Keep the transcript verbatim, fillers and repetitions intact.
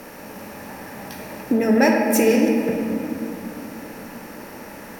نمثل